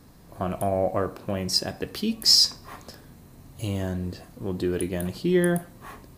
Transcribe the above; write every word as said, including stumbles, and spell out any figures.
on all our points at the peaks. And we'll do it again here.